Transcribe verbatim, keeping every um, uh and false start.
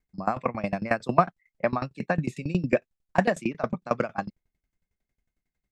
sama permainannya. Cuma emang kita di sini nggak ada sih tabrak-tabrakan.